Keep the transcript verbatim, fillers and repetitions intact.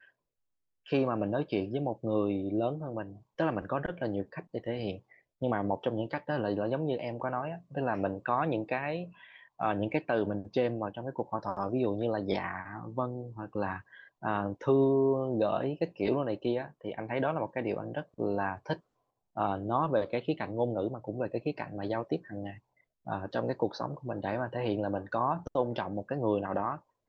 Khi mà mình nói chuyện với một người lớn hơn mình, tức là mình có rất là nhiều cách để thể hiện, nhưng mà một trong những cách đó là, là giống như em có nói á, tức là mình có những cái ờ, những cái từ mình chêm vào trong cái cuộc hội thoại, ví dụ như là dạ, vâng, hoặc là ờ, thư gửi cái kiểu đồ này kia á, thì anh thấy đó là một cái điều anh rất là thích. Ờ, nó về cái khía cạnh ngôn ngữ mà cũng về cái khía cạnh mà giao tiếp hàng ngày. Ờ, trong cái cuộc sống của mình, để mà thể hiện là mình có tôn trọng một cái người nào đó,